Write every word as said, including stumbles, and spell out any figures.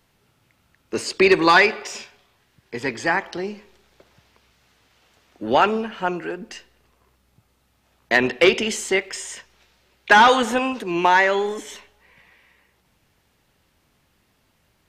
The speed of light is exactly one hundred eighty-six thousand miles